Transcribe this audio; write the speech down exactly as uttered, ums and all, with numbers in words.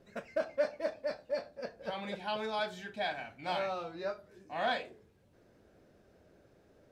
How many how many lives does your cat have? Nine. Uh, yep. All right.